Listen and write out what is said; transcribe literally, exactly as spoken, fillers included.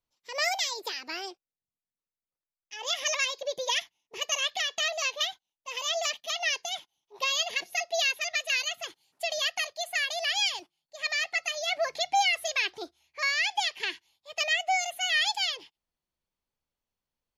हम नहीं जाबे। अरे हलवाई की बिटिया भतरा काटा लोग है तहरे लोग के नाते गयन हफ्सल पियासल बाजारे से चिड़िया तर की साड़ी लायन कि हमार पतैया भूखी पियासी बाटी। हां देखा इतना दूर से आई गए।